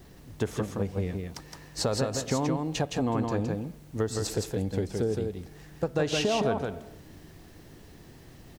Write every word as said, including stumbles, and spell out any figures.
differently, differently here. So that's, so that's John, John chapter nineteen, nineteen verses fifteen through thirty. But they, but they shouted, shouted